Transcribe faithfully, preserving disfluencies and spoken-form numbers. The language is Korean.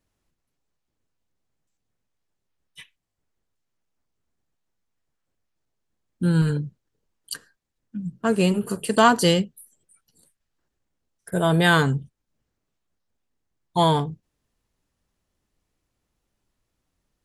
음, 하긴, 그렇기도 하지. 그러면, 어,